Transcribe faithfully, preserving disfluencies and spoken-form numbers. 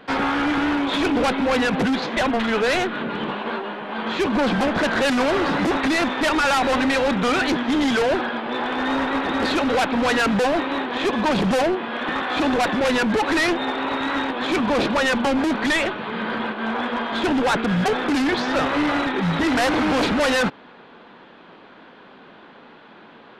Sur droite moyen plus, ferme au muret. Sur gauche bon, très très long. Bouclé, ferme à l'arbre numéro deux et fini long. Sur droite moyen bon. Sur gauche bon. Sur droite moyen bouclé. Sur gauche moyen bon bouclé. Sur droite bon plus. dix mètres, gauche moyen